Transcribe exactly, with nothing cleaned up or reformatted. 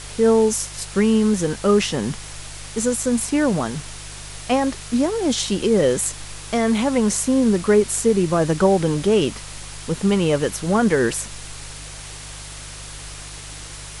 hills, streams, and ocean, is a sincere one. And young as she is, and having seen the great city by the Golden Gate, with many of its wonders,